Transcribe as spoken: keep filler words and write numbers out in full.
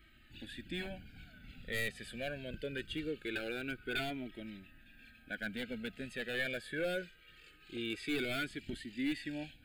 positivo. Eh, se sumaron un montón de chicos que la verdad no esperábamos con la cantidad de competencia que había en la ciudad. Y sí, el balance es positivísimo.